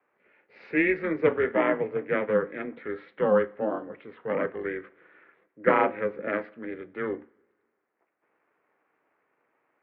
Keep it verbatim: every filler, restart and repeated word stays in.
seasons of revival together into story form, which is what I believe God has asked me to do.